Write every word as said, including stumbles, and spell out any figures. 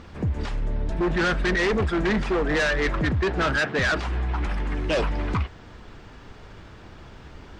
Would you have been able to reach your here if you did not have the app? No.